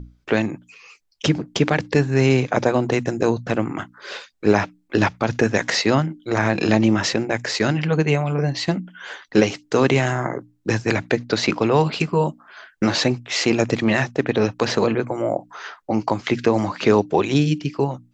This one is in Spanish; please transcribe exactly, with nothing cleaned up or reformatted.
en- ¿qué, qué partes de Attack on Titan te gustaron más? ¿Las, las partes de acción? La, ¿la animación de acción es lo que te llamó la atención? ¿La historia desde el aspecto psicológico? No sé si la terminaste, pero después se vuelve como un conflicto como geopolítico.